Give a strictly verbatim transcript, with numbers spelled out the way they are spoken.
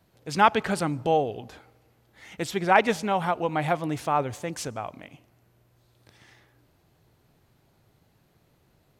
is not because I'm bold. It's because I just know how, what my Heavenly Father thinks about me.